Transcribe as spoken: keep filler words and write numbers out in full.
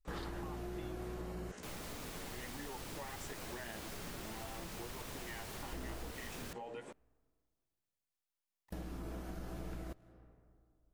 hot pink, a real classic red. Uh, we're looking at tying applications of all different